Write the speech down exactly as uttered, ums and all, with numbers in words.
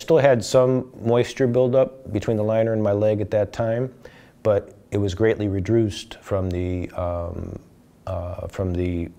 Still had some moisture buildup between the liner and my leg at that time, but it was greatly reduced from the um, uh, from the